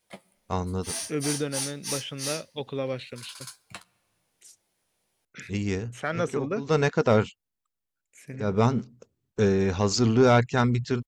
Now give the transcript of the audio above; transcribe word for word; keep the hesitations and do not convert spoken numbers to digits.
Anladım. Öbür dönemin başında okula başlamıştım. İyi. Sen Peki nasıldı? okulda ne kadar? Senin? Ya ben e, hazırlığı erken bitirdim.